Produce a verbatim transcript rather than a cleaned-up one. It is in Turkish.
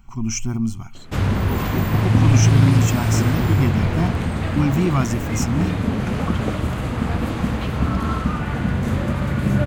kuruluşlarımız var. Bu kuruluşlarımız içerisinde İ G D P ulvi vazifesini